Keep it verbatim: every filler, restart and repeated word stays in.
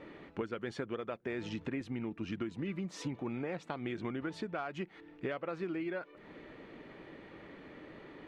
Pois a vencedora da tese de três minutos de dois mil e vinte e cinco nesta mesma universidade é a brasileira